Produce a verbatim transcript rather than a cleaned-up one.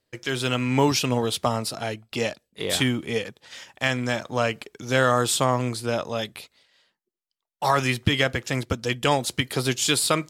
Like there's an emotional response I get yeah. to it. And that like there are songs that like are these big epic things, but they don't, because it's just some